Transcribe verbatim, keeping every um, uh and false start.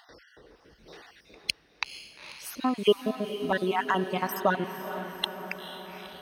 Sangge'eng baya an nya suan.